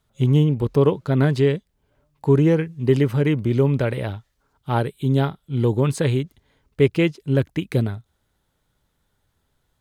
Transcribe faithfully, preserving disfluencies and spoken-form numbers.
ᱤᱧᱤᱧ ᱵᱚᱛᱚᱨᱚᱜ ᱠᱟᱱᱟ ᱡᱮ ᱠᱩᱨᱤᱭᱟᱨ ᱰᱮᱞᱤᱵᱷᱟᱨᱤ ᱵᱤᱞᱚᱢ ᱫᱟᱲᱮᱭᱟᱜᱼᱟ ᱟᱨ ᱤᱧᱟᱹᱜ ᱞᱚᱜᱚᱱ ᱥᱟᱹᱦᱤᱡ ᱯᱮᱠᱮᱡᱽ ᱞᱟᱹᱠᱛᱤᱜ ᱠᱟᱱᱟ ᱾